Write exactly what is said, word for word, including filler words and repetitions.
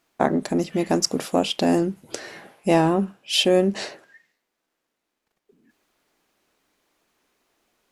Sagen, kann ich mir ganz gut vorstellen. Ja, schön.